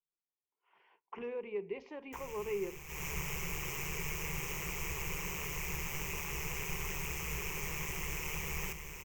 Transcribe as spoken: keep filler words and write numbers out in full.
Kleurje dizze rigel read.